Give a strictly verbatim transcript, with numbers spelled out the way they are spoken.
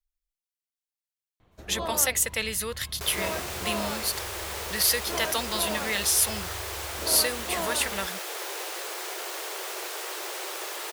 Je pensais que c'était les autres qui tuaient, des monstres, de ceux qui t'attendent dans une ruelle sombre, ceux où tu vois sur leur